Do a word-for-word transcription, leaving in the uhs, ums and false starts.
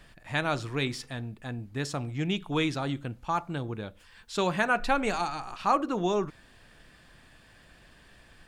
Hannah's race, and, and there's some unique ways how you can partner with her. So Hannah, tell me, uh, how did the world